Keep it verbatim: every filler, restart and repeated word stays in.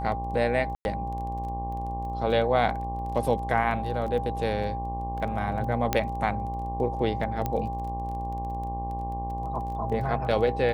ครับได้แลกเปลี่ยนเขาเรียกว่าประสบการณ์ที่เราได้ไปเจอกันมาแล้วก็มาแบ่งปันพูดคุยกันครับผมขอบ ข ข อ อ บบ คุ เค ณ ค มา รั ก บ ครั เดี๋ บ ยวไว้เจอ